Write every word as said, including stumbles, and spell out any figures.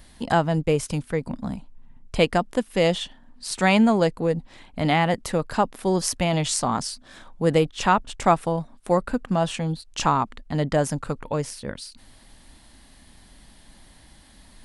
the oven, basting frequently. Take up the fish, strain the liquid, and add it to a cupful of Spanish sauce with a chopped truffle, four cooked mushrooms chopped, and a dozen cooked oysters.